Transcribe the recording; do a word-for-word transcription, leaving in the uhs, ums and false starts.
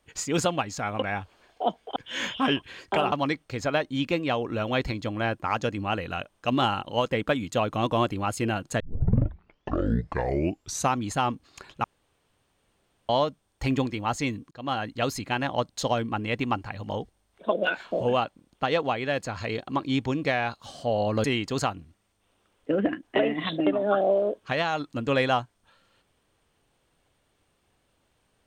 小心為上，係咪啊？係，格蘭望啲其實咧已經有兩位聽眾咧打咗電話嚟啦。咁啊，我哋不如再講一講個電話先啦，就係九九三二三。嗱，我聽眾電話先。咁啊，有時間咧，我再問你一啲問題，好唔好？好啊，好啊。好啊，第一位咧就係墨爾本嘅何女士，早晨。早晨，誒，係咪你好？係啊，輪到你啦。